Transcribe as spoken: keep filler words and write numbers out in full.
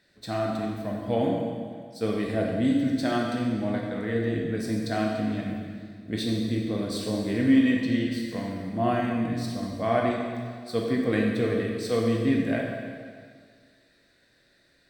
chanting from home. So we had weekly chanting, more like a really blessing chanting and wishing people a strong immunity, strong mind, a strong body. So people enjoyed it. So we did that.